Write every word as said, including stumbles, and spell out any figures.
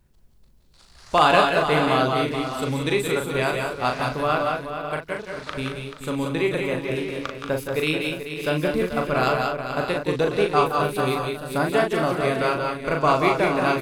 ਭਾਰਤ ਅਤੇ ਮਾਲਦੀਵ ਸਮੁੰਦਰੀ ਸੁਰੱਖਿਆ, ਆਤੰਕਵਾਦ, ਕੱਟੜਪੰਥੀ, ਸਮੁੰਦਰੀ ਡਕੈਤੀ, ਤਸਕਰੀ, ਸੰਗਠਿਤ ਅਪਰਾਧ ਅਤੇ ਕੁਦਰਤੀ ਆਫ਼ਤਾਂ ਸਹਿਤ ਸਾਂਝਾ ਚੁਣੌਤੀਆਂ ਦਾ ਪ੍ਰਭਾਵੀ ਢੰਗ ਨਾਲ